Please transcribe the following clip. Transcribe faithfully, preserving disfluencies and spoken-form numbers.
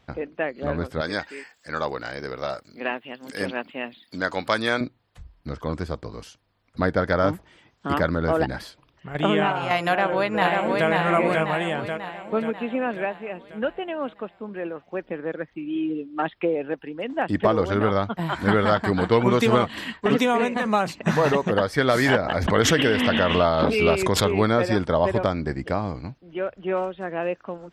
Está claro, no me extraña. Sí, sí. Enhorabuena, ¿eh? De verdad. Gracias, muchas eh, gracias. Me acompañan, nos conoces a todos, Maite Alcaraz ¿Ah? y Carmelo Hola. Encinas. María, María, enhorabuena, enhorabuena, enhorabuena, María. Pues muchísimas gracias. No tenemos costumbre los jueces de recibir más que reprimendas. Y palos, bueno. es verdad, es verdad, que como todo el mundo Última, se va... Últimamente más. Bueno, pero así es la vida, por eso hay que destacar las, sí, las cosas buenas y el trabajo tan dedicado, ¿no? Yo, yo os agradezco